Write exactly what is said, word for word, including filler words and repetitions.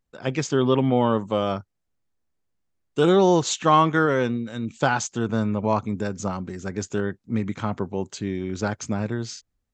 I guess they're a little more of uh they're a little stronger and and faster than the Walking Dead zombies. I guess they're maybe comparable to Zack Snyder's